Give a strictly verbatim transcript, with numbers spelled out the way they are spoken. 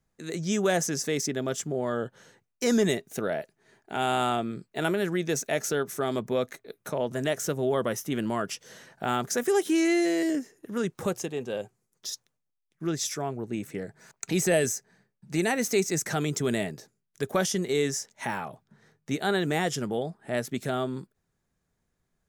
the U S is facing a much more imminent threat. Um, and I'm going to read this excerpt from a book called The Next Civil War by Stephen March, because um, I feel like he it really puts it into just really strong relief here. He says, "The United States is coming to an end. The question is how. The unimaginable has become